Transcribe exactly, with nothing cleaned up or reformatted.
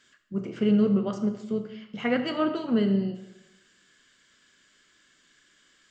وتقفلي النور ببصمة الصوت. الحاجات دي برضه من